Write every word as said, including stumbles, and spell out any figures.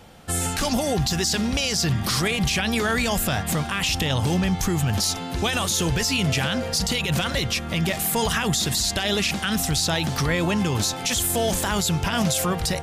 Come home to this amazing great January offer from Ashdale Home Improvements. We're not so busy in Jan, so take advantage and get full house of stylish anthracite grey windows. Just four thousand pounds for up to